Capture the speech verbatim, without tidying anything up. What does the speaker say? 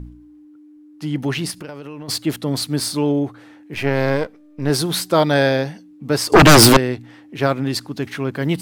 té boží spravedlnosti v tom smyslu, že nezůstane bez odezvy žádný skutek člověka. Nic